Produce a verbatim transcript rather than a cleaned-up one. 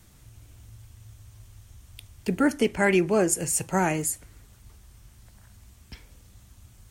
The birthday party was a surprise.